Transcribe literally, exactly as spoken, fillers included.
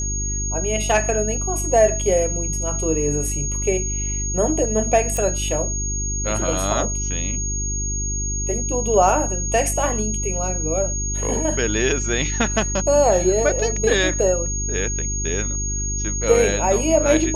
A minha chácara eu nem considero que é muito natureza, assim, porque não, tem, não pega estrada de chão, é tudo Aham, asfalto. sim. Tem tudo lá, até Starlink tem lá agora. Oh, beleza, hein? É, e Mas é, tem é que bem ter, Nutella. tem que ter, tem que ter. Não. Se, Tem. é, Aí não, é a mais de gente